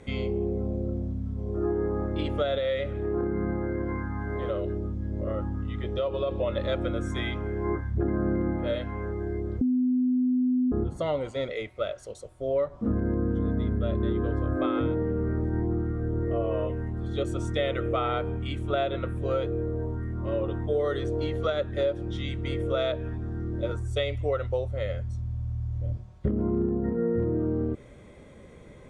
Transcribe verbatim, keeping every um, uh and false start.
E, E flat A, you know, or you could double up on the F and the C, okay? The song is in A flat, so it's a four, which is a D flat, then you go to a five. Um, it's just a standard five, E flat in the foot. Uh, the chord is E flat, F, G, B flat, and it's the same chord in both hands. Okay.